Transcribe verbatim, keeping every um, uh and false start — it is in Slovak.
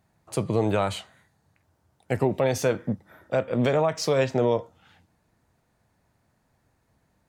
Co potom děláš? Jako úplně se vyrelaxuješ, nebo...